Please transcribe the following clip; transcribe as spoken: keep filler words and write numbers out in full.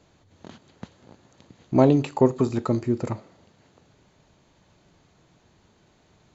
маленький корпус для компьютера